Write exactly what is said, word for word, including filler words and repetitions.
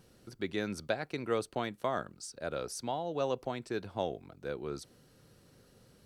It begins back in Grosse Pointe Farms at a small, well-appointed home that was